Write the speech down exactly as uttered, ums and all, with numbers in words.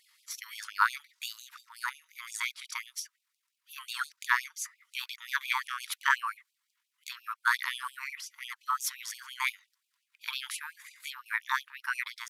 Storyline, the evil one and his adjutants. In the old times, they did not have much power. They were but unknowers and opposers of men. And in truth, they were not regarded as